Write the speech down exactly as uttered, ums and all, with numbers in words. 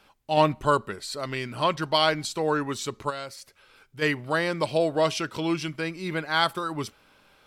on purpose. I mean, Hunter Biden's story was suppressed. They ran the whole Russia collusion thing even after it was